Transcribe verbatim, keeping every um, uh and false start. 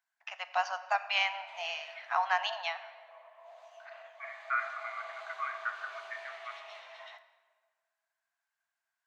que le pasó también eh, a una niña.